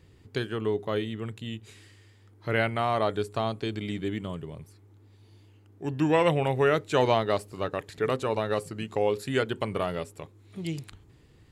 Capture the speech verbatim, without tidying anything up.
ਤੇ ਜੋ ਲੋਕ ਆਏ, ਈਵਨ ਕਿ ਹਰਿਆਣਾ, ਰਾਜਸਥਾਨ ਅਤੇ ਦਿੱਲੀ ਦੇ ਵੀ ਨੌਜਵਾਨ ਸੀ। ਉਦੋਂ ਬਾਅਦ ਹੁਣ ਹੋਇਆ ਚੌਦਾਂ ਅਗਸਤ ਦਾ ਇਕੱਠ, ਜਿਹੜਾ ਚੌਦਾਂ ਅਗਸਤ ਦੀ ਕਾਲ ਸੀ, ਅੱਜ ਪੰਦਰਾਂ ਅਗਸਤ ਆ ਜੀ।